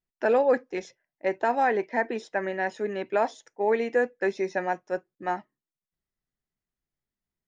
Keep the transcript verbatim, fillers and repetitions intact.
Ta lootis, et avalik häbistamine sunnib last koolitööd tõsisemalt võtma.